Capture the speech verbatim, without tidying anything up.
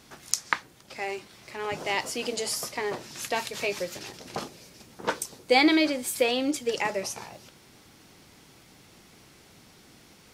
Okay, kind of like that. So you can just kind of stuff your papers in it. Then I'm going to do the same to the other side.